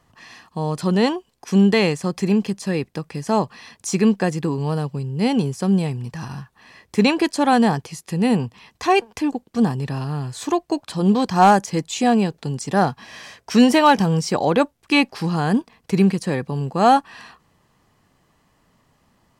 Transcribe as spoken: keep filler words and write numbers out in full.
어, 저는 군대에서 드림캐쳐에 입덕해서 지금까지도 응원하고 있는 인썸니아입니다. 드림캐쳐라는 아티스트는 타이틀곡뿐 아니라 수록곡 전부 다 제 취향이었던지라 군생활 당시 어렵게 구한 드림캐쳐 앨범과